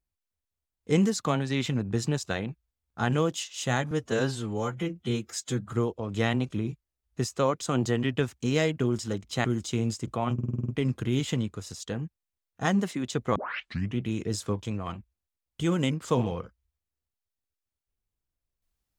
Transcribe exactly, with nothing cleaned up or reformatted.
In this conversation with Business Line, Anuj shared with us what it takes to grow organically. His thoughts on generative A I tools like Chat will change the content creation ecosystem and the future project G T T is working on. Tune in for more.